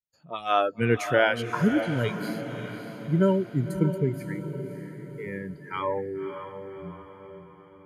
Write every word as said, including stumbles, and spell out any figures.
Uh, men are trash. I would like, you know, in twenty twenty-three and how, um